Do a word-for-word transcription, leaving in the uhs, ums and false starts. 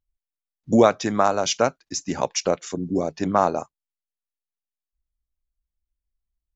Guatemala-Stadt ist die Hauptstadt von Guatemala.